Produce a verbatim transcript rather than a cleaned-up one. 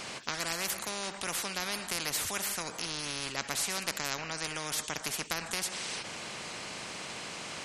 Agradezco profundamente el esfuerzo y la pasión de cada uno de los participantes